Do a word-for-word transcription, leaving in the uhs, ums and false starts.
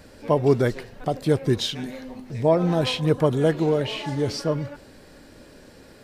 pobudek patriotycznych. Wolność, niepodległość jest on